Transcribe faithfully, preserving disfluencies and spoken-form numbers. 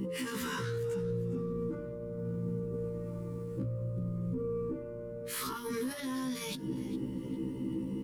Ever. Frau Müller-Lech.